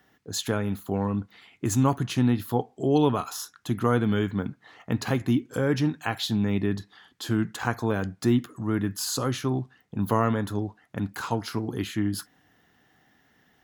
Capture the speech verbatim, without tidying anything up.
Australian Forum is an opportunity for all of us to grow the movement and take the urgent action needed to tackle our deep-rooted social, environmental, and cultural issues.